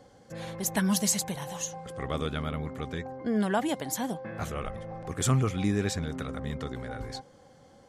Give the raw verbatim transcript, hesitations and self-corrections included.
Estamos desesperados. ¿Has probado llamar a Murprotec? No lo había pensado. Hazlo ahora mismo, porque son los líderes en el tratamiento de humedades.